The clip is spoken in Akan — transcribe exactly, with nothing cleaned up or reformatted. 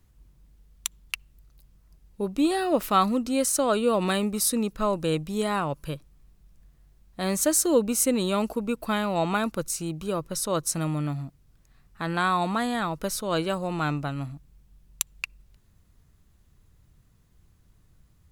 Obiara wɔ fa ahodie sɛ ɔyɛ ɔman bi so nipa wɔ baabiara a ɔpɛ. Ɛnsɛ sɛ obi si ne yɔnko bi kwan wɔ ɔman pɔtee bi a ɔpɛ sɛ ɔtena mu no ho, anaa ɔman a ɔpɛ sɛ ɔyɛ hɔ mamba no ho.